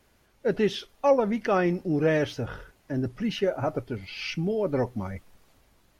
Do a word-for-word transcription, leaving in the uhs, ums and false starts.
It is alle wykeinen ûnrêstich en de plysje hat der te smoardrok mei.